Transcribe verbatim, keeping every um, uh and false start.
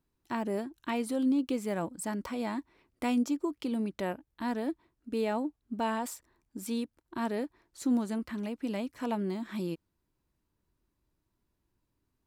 आरो आइज'लनि गेजेराव जानथाइआ दाइनजिगु किल'मिटार आरो बेयाव बास, जीप आरो सुम'जों थांलाय फैलाय खालामनो हायो।